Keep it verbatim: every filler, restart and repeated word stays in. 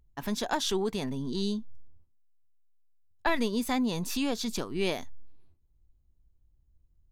百分之二十五点零一。二零一三年七月至九月